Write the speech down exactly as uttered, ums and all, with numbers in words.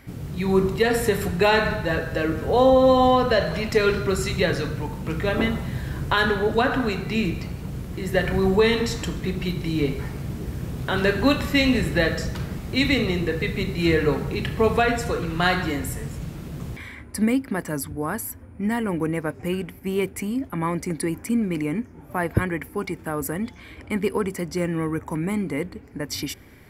you would just safeguard the, the, all the detailed procedures of procurement. And what we did is that we went to P P D A. And the good thing is that even in the P P D A law, it provides for emergencies. To make matters worse, Nalongo never paid V A T amounting to eighteen million five hundred forty thousand, and the Auditor General recommended that she